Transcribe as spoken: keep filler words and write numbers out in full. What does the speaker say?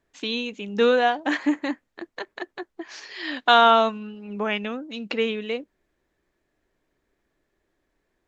Sí, sin duda. Am, bueno, increíble.